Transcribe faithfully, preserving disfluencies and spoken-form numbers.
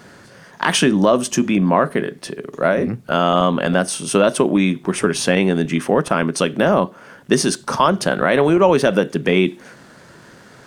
actually loves to be marketed to, right? Mm-hmm. Um, and that's so that's what we were sort of saying in the G four time. It's like, no, this is content, right? And we would always have that debate.